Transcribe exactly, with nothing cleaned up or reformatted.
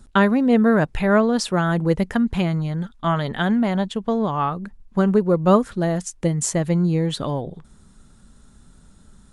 I remember a perilous ride with a companion on an unmanageable log when we were both less than seven years old.